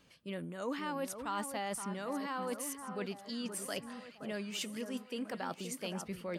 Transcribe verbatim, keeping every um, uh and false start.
you know, know how it's processed, know how it's, what it eats. Like, you know, you should really think about these things before